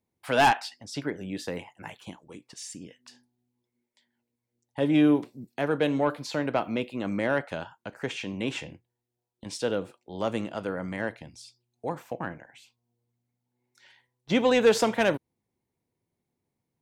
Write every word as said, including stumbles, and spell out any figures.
for that, and secretly you say, and I can't wait to see it. Have you ever been more concerned about making America a Christian nation instead of loving other Americans or foreigners? Do you believe there's some kind of